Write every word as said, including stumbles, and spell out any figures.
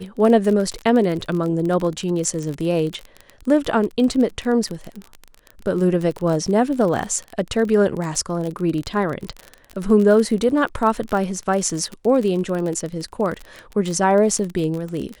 one of the most eminent among the noble geniuses of the age, lived on intimate terms with him. But Ludovic was, nevertheless, a turbulent rascal and a greedy tyrant, of whom those who did not profit by his vices or the enjoyments of his court were desirous of being relieved.